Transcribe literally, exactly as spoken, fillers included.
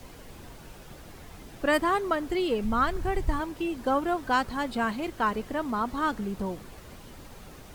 પ્રધાનમંત્રીએ માનગઢ ધામ કી ગૌરવ ગાથા જાહેર કાર્યક્રમમાં ભાગ લીધો.